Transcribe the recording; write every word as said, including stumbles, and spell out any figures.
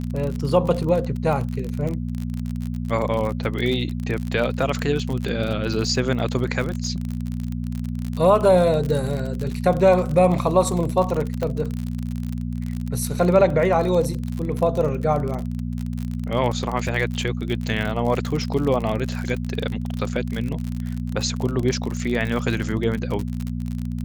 آه، تظبط الوقت بتاعك كده، فاهم؟ اه اه طب ايه، طب تعرف كتاب اسمه ذا سفن اتوميك هابتس؟ اه ده ده ده الكتاب ده بقى مخلصه من فترة الكتاب ده، بس خلي بالك بعيد عليه وازيد كل فترة ارجع له يعني. اه الصراحة في حاجات شيقة جدا يعني، انا ما قريتهوش كله، انا قريت حاجات مقتطفات منه، بس كله بيشكر فيه يعني، واخد ريفيو جامد قوي.